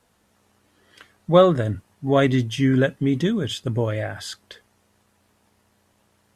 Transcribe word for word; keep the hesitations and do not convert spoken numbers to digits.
“Well then, why did you let me do it?” the boy asked.